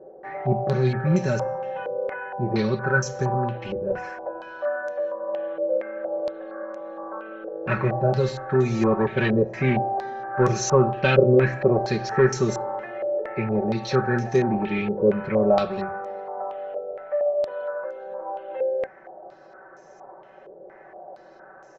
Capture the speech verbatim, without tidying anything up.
y prohibidas y de otras permitidas. Agotados tú y yo de frenesí por soltar nuestros excesos en el hecho del delirio incontrolable.